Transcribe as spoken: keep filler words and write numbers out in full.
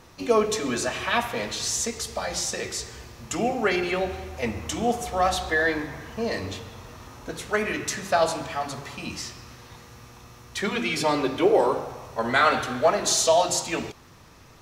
we go to is a half inch six by six dual radial and dual thrust bearing hinge that's rated at two thousand pounds a piece. Two of these on the door are mounted to one inch solid steel